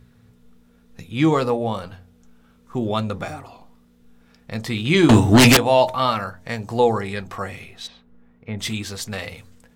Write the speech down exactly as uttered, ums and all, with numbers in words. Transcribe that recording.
that you are the one who won the battle. And to you we give all honor and glory and praise. In Jesus' name.